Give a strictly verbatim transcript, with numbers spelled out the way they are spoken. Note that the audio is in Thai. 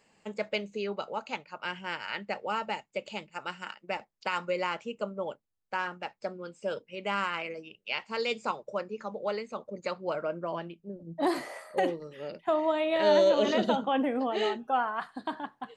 มันจะเป็นฟีลแบบว่าแข่งทำอาหารแต่ว่าแบบจะแข่งทำอาหารแบบตามเวลาที่กำหนดตามแบบจำนวนเสิร์ฟให้ได้อะไรอย่างเงี้ยถ้าเล่นสองคนที่เขาบอกว่าเล่นสองคนจะหัวร้อนๆนิดนึงเออทำไมอ่ะ เออ ทำไมเล่นสองคนถึงหัวร้อนกว่า